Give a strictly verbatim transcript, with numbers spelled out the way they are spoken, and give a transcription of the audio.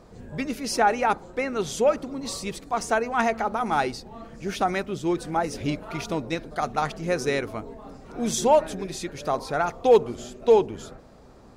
beneficiaria apenas oito municípios que passariam a arrecadar mais, justamente os oito mais ricos que estão dentro do cadastro de reserva. Os outros municípios do estado do Ceará, todos, todos,